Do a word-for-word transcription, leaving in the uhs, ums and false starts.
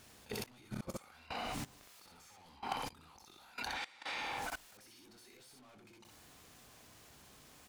Seine Form, um genau zu sein. Als ich ihr das erste Mal begegnete,